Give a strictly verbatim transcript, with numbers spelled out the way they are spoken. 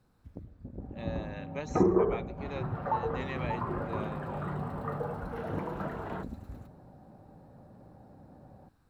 آآ بس، فبعد كده الدنيا بقت